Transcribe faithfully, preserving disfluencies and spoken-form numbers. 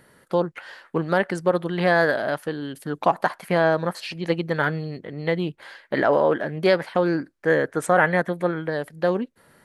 الأبطال. والمراكز برضو اللي هي في ال- في القاع تحت فيها منافسة شديدة جدا عن النادي، ال- أو أو الأندية بتحاول ت- تصارع إنها تفضل في الدوري.